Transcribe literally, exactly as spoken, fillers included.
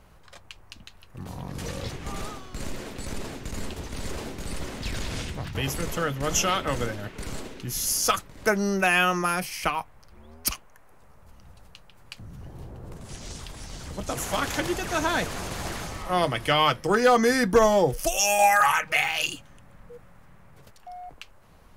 Come on, bro. Oh, basement turrets, one shot over there. You sucking down my shot. What the fuck? How'd you get that high? Oh my god. Three on me, bro. Four on me.